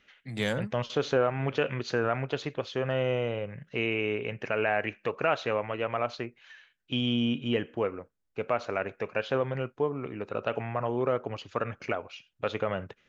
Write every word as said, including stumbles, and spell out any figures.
Ya. Entonces se dan muchas, se dan muchas situaciones eh, entre la aristocracia, vamos a llamarla así, y, y el pueblo. ¿Qué pasa? La aristocracia domina el pueblo y lo trata como mano dura, como si fueran esclavos, básicamente.